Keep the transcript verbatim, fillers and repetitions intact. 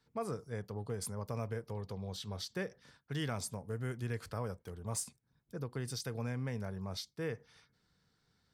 まず、えっと、僕ですね、渡辺徹と申しまして、フリーランスのウェブディレクターをやっております。で、独立してごねんめになりまして、